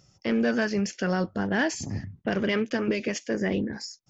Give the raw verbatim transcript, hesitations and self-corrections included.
Hem de desinstal·lar el pedaç, perdrem també aquestes eines.